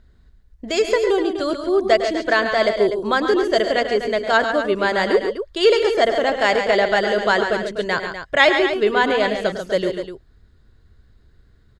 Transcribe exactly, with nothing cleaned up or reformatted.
దేశంలోని తూర్పు, దక్షిణ ప్రాంతాలకు మందులు సరఫరా చేసిన కార్గో విమానాలు, కీలక సరఫరా కార్యకలాపాలలో పాలుపంచుకున్న ప్రైవేట్ విమానయాన సంస్థలు.